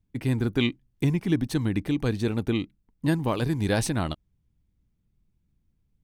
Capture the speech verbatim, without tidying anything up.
കേന്ദ്രത്തിൽ എനിക്ക് ലഭിച്ച മെഡിക്കൽ പരിചരണത്തിൽ ഞാൻ വളരെ നിരാശനാണ്.